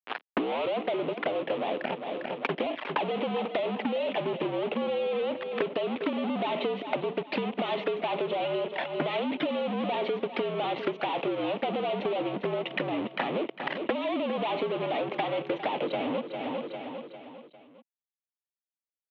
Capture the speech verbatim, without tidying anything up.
पहले दिन कवर करवाएगा, ठीक है। अगर तो वो टेंथ में अभी तो वोट हो रहे हैं, तो टेंथ के लिए भी बैचेस अभी फिफ्टीन मार्च से स्टार्ट हो जाएंगे, नाइन्थ के लिए भी बैचेस फिफ्टीन मार्च से स्टार्ट हो रहे हैं, otherwise we are going to move to ninth standard. तुम्हारे लिए भी बैचेस अभी नाइन्थ स्टैंडर्ड से स्टार्ट हो जाएंगे।